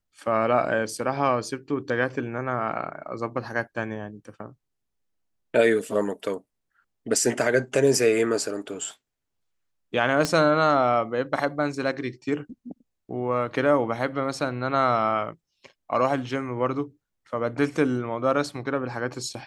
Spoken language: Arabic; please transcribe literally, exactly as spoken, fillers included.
فلا الصراحة سبته واتجهت لان انا اظبط حاجات تانية يعني، انت فاهم. ايوه فاهمك طبعا. بس انت حاجات تانية زي ايه مثلا تقصد؟ يعني مثلا انا بقيت بحب انزل اجري كتير وكده، وبحب مثلا ان انا اروح الجيم برضو، فبدلت الموضوع رسمه كده بالحاجات الصحية.